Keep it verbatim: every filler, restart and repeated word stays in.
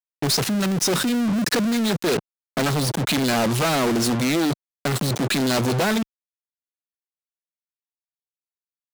נוספים לנו צרכים מתקדמים יותר. אנחנו זקוקים לאהבה או לזוגיות, אנחנו זקוקים לעבודה,